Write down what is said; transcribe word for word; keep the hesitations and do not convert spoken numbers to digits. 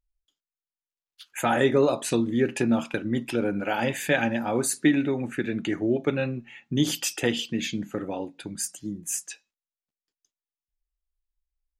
Feigl absolvierte nach der Mittleren Reife eine Ausbildung für den gehobenen, nicht technischen Verwaltungsdienst.